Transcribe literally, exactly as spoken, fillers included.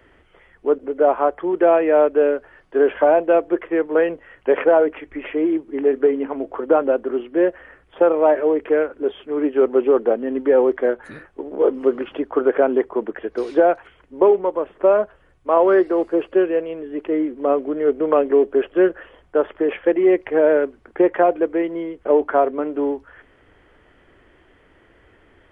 دا هاتوودا یا درێژخایاندا بکرێ بڵێن ڕێکخراوێکی پیشەیی لە بینی هەموو کورداندا دروست بێ سەر ڕای ئەوەی کە لە سنووری زۆر بە زۆردان یعنی بێ ئەوەی کە بەگشتی کوردەکان لێک کۆ بکرێتەوە. جا بەو مەبەستە ماوەیەک لەوە پێشتر یعنی نزیکەی مانگونی و دوو مانگ لەوە پێشتر دەست پێشفەریەک پێکات لە بینی ئەو کارمەند و